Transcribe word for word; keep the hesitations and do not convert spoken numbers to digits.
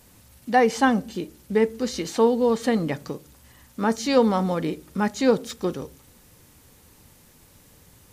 だいさんき別府市総合戦略、町を守り町をつくる。